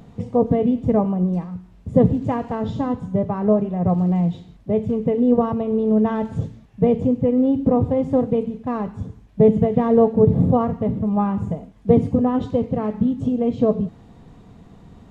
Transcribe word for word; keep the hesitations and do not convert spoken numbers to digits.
Descoperiți România, să fiți atașați de valorile românești. Veți întâlni oameni minunați, veți întâlni profesori dedicați, veți vedea locuri foarte frumoase, veți cunoaște tradițiile și obiceiurile.